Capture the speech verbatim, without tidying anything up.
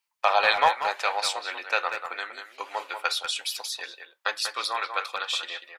Parallèlement, l'intervention de l'État dans l'économie augmente de façon substantielle, indisposant le patronat chilien.